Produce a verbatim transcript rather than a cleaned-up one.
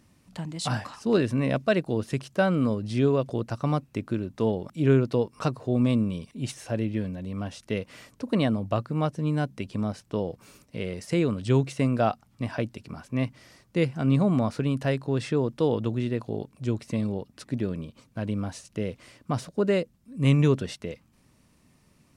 たんでしょうか。はい、そうですね。やっぱりこう石炭の需要がこう高まってくるといろいろと各方面に輸出されるようになりまして、特にあの幕末になってきますと、えー、西洋の蒸気船が、ね、入ってきますね。であの日本もそれに対抗しようと独自でこう蒸気船を作るようになりまして、まあ、そこで燃料として